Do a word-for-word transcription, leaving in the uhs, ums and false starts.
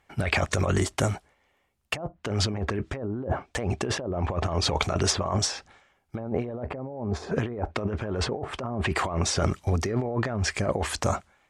när katten var liten. Katten, som heter Pelle, tänkte sällan på att han saknade svans. Men elaka Måns retade Pelle så ofta han fick chansen, och det var ganska ofta.